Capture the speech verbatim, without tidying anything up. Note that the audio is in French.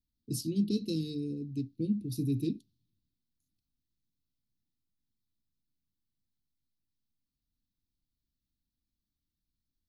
Et sinon, toi, t'as des plans pour cet été?